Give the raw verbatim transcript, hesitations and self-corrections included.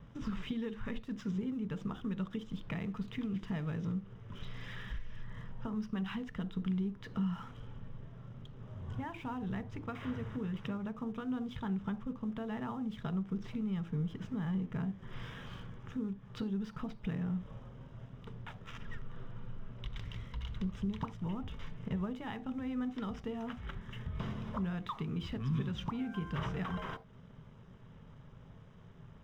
so viele Leute zu sehen, die das machen, mit auch richtig geilen Kostümen teilweise. Warum ist mein Hals gerade so belegt? Oh. Ja, schade. Leipzig war schon sehr cool. Ich glaube, da kommt London nicht ran. Frankfurt kommt da leider auch nicht ran, obwohl es viel näher für mich ist. Na, egal. So, du bist Cosplayer. Funktioniert das Wort? Er wollte ja einfach nur jemanden aus der Nerd-Ding. Ich schätze, für das Spiel geht das, ja.